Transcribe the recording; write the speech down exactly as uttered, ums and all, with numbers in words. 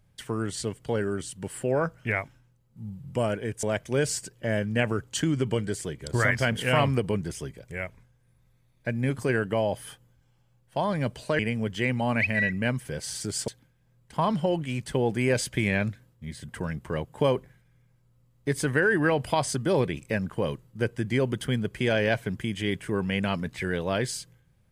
transfers of players before. Yeah. But it's select list and never to the Bundesliga. Right. Sometimes yeah. from the Bundesliga. Yeah. At Nuclear Golf, following a play meeting with Jay Monahan in Memphis, this, Tom Hoagie told E S P N, he's a touring pro, quote, "It's a very real possibility," end quote, that the deal between the P I F and P G A Tour may not materialize.